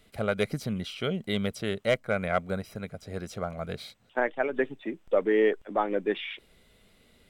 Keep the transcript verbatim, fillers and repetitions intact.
খেলা দেখেছেন নিশ্চয়ই। এই ম্যাচে এক রানে আফগানিস্তানের কাছে হেরেছে বাংলাদেশ। হ্যাঁ, খেলা দেখেছি, তবে বাংলাদেশ